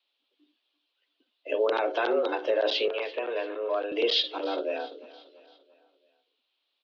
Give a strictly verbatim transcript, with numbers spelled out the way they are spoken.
Egun hartan atera zineten lehenengo aldiz alardean.